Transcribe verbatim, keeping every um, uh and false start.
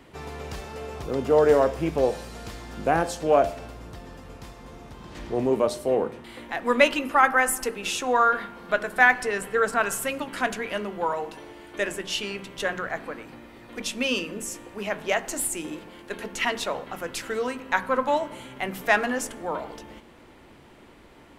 the majority of our people, that's what will move us forward. We're making progress, to be sure, but the fact is there is not a single country in the world that has achieved gender equity, which means we have yet to see the potential of a truly equitable and feminist world.